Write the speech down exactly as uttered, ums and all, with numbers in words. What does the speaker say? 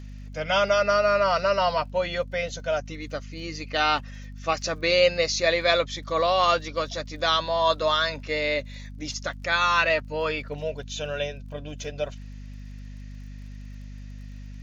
No, no, no, no, no, no, no, ma poi io penso che l'attività fisica faccia bene sia a livello psicologico, cioè ti dà modo anche di staccare, poi comunque ci sono le produce endorfine.